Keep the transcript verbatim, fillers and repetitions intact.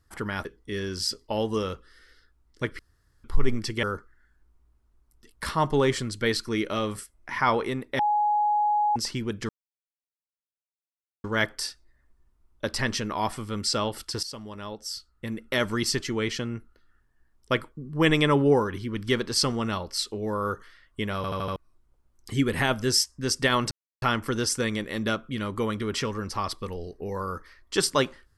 aftermath is all the like putting together compilations basically of how in he would direct attention off of himself to someone else in every situation. Like winning an award, he would give it to someone else, or, you know, he would have this, this downtime for this thing and end up, you know, going to a children's hospital, or just like